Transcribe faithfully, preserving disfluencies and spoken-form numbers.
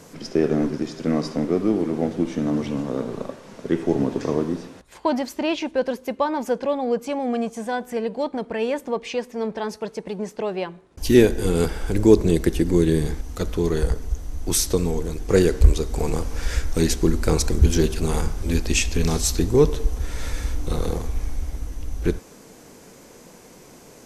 Предстоят они в две тысячи тринадцатом году. В любом случае нам нужно реформу эту проводить. В ходе встречи Петр Степанов затронул тему монетизации льгот на проезд в общественном транспорте Приднестровья. Те э, льготные категории, которые установлен проектом закона о республиканском бюджете на две тысячи тринадцатый год, э,